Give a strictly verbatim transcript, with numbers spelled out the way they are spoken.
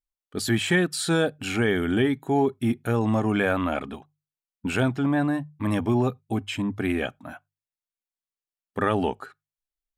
Посвящается Джею Лейку и Элмару Леонарду. Джентльмены, мне было очень приятно. Пролог.